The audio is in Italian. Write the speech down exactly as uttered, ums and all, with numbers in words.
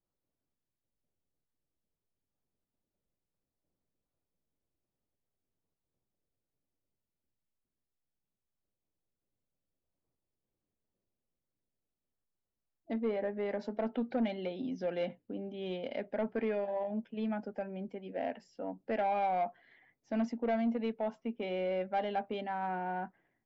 È vero, è vero, soprattutto nelle isole, quindi è proprio un clima totalmente diverso, però sono sicuramente dei posti che vale la pena